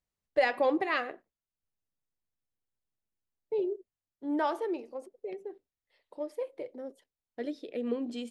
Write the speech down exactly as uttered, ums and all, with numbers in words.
Pra comprar. Sim. Nossa, amiga, com certeza. Com certeza. Nossa, olha aqui, a imundícia.